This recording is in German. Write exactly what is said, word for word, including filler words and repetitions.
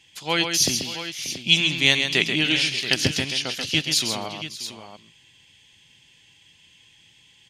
freut sich, ihn während der irischen Präsidentschaft hier zu haben.